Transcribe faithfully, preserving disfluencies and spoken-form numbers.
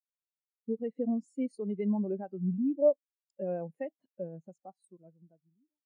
pour référencer son événement dans le cadre du livre, euh, en fait, euh, ça se passe sur l'agenda du livre.